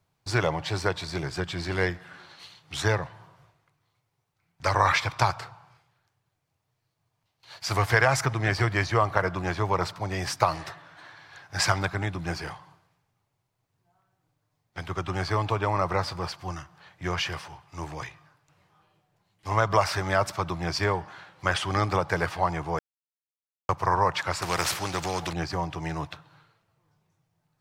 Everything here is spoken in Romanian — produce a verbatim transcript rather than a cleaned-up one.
zile. Mă, ce zece zile? zece zile e zero. Dar au așteptat. Să vă ferească Dumnezeu de ziua în care Dumnezeu vă răspunde instant. Înseamnă că nu-i Dumnezeu. Pentru că Dumnezeu întotdeauna vrea să vă spună, eu șeful, nu voi. Nu mai blasfemiați pe Dumnezeu, mai sunând la telefoane voi, pe proroci, ca să vă răspundă vouă Dumnezeu într-un minut.